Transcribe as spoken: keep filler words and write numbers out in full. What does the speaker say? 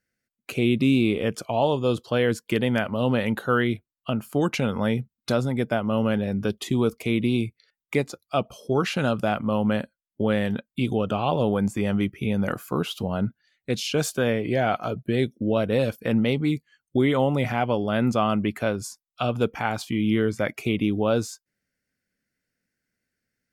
K D. It's all of those players getting that moment, and Curry, unfortunately, doesn't get that moment, and the two with K D gets a portion of that moment when Iguodala wins the M V P in their first one. It's just a, yeah, a big what if, and maybe we only have a lens on because of the past few years that K D was